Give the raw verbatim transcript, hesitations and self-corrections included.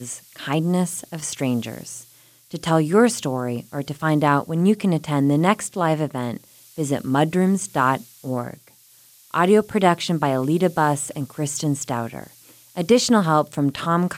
Kindness of Strangers. To tell your story or to find out when you can attend the next live event, visit mudrooms dot org. Audio production by Alita Buss and Kristen Stouter. Additional help from Tom